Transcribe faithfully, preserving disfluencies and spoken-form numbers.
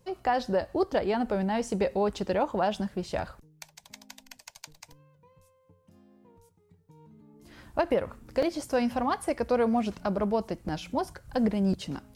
Каждое утро я напоминаю себе о четырех важных вещах. Во-первых, количество информации, которую может обработать наш мозг, ограничено.